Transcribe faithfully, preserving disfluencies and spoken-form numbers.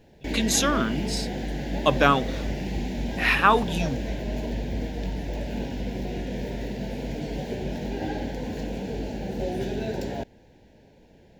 concerns about how do you